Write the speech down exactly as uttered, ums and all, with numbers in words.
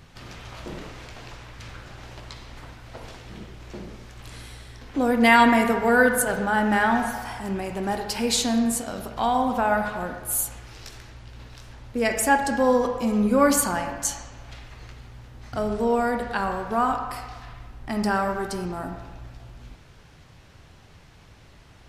Lord, now may the words of my mouth and may the meditations of all of our hearts be acceptable in your sight, O Lord, our rock and our Redeemer.